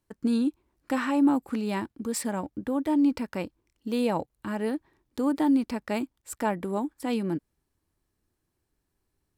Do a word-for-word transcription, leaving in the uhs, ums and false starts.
भारतनि गाहाय मावखुलिया बोसोराव द' दाननि थाखाय लेहआव आरो द' दाननि थाखाय स्कार्दुआव जायोमोन।